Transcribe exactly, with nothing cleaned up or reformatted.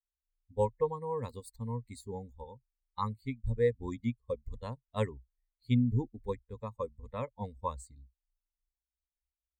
বৰ্তমানৰ ৰাজস্থানৰ কিছু অংশ আংশিকভাৱে বৈদিক সভ্যতা আৰু সিন্ধু উপত্যকা সভ্যতাৰ অংশ আছিল।